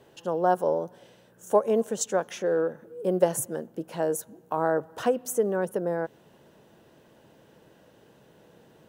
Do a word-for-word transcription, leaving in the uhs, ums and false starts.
level for infrastructure investment, because our pipes in North America